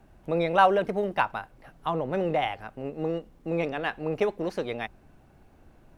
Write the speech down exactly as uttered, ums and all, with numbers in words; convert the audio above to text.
มึงยังเล่าเรื่องที่พุ่งกลับอ่ะเอาหนมให้มึงแดกครับมึงมึงมึงอย่างนั้นอ่ะมึงคิดว่ากูรู้สึกยังไง